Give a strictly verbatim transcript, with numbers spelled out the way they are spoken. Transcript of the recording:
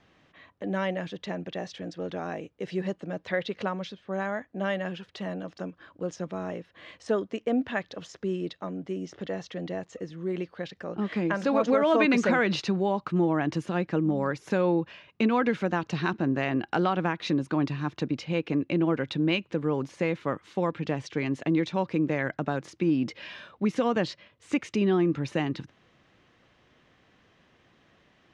Nine out of ten pedestrians will die. If you hit them at thirty kilometres per hour, nine out of ten of them will survive. So the impact of speed on these pedestrian deaths is really critical. Okay, and so we're, we're all being encouraged to walk more and to cycle more. So in order for that to happen then, a lot of action is going to have to be taken in order to make the roads safer for pedestrians. And you're talking there about speed. We saw that sixty-nine percent of